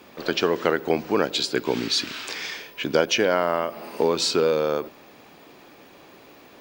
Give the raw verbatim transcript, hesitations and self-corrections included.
celor care compun aceste comisii. Și de aceea o să